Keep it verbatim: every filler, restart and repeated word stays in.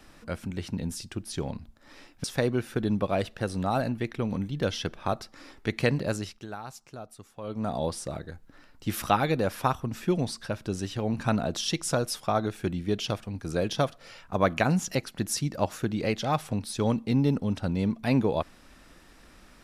öffentlichen Institutionen. Wer das Faible für den Bereich Personalentwicklung und Leadership hat, bekennt er sich glasklar zu folgender Aussage: Die Frage der Fach- und Führungskräftesicherung kann als Schicksalsfrage für die Wirtschaft und Gesellschaft, aber ganz explizit auch für die H R-Funktion in den Unternehmen eingeordnet werden.